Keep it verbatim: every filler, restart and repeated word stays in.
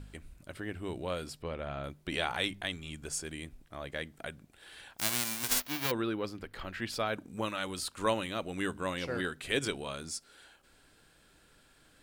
I forget who it was, but uh, but yeah, I, I need the city. Like I, I, I mean, Muskego really wasn't the countryside when I was growing up. When we were growing sure. up, when we were kids, it was.